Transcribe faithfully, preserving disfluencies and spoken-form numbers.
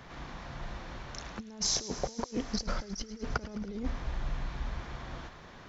на носу гоголь заходили корабли